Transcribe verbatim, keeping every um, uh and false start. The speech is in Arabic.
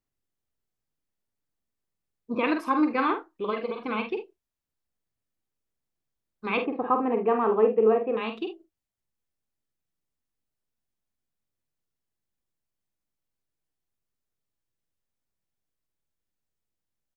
انت عندك صحاب من الجامعه لغايه دلوقتي معاكي؟ معاكي صحاب من الجامعه لغايه دلوقتي معاكي؟